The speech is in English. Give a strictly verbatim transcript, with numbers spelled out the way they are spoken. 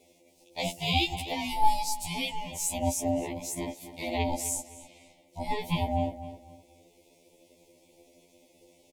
I think I was doing some sort of stuff and I was moving.